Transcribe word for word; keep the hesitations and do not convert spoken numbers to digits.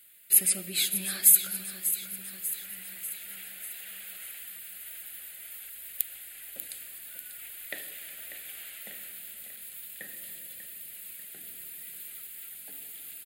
să-ți obișnuiască.